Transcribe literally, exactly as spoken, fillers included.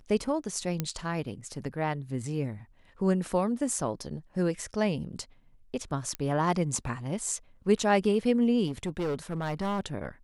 They told the strange tidings to the Grand Vizier, who informed the Sultan, who exclaimed, "It must be Aladdin's palace, which I gave him leave to build for my daughter."